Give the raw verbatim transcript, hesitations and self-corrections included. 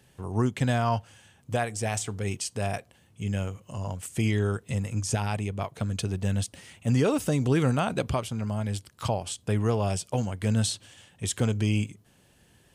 a root canal, that exacerbates that, you know, um, fear and anxiety about coming to the dentist. And the other thing, believe it or not, that pops in their mind is the cost. They realize, oh my goodness, it's going to be